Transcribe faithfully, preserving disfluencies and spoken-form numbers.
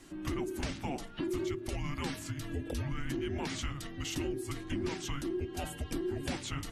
Prosto chcecie tolerancji, w ogóle jej nie macie. Myślących inaczej po prostu upływacie.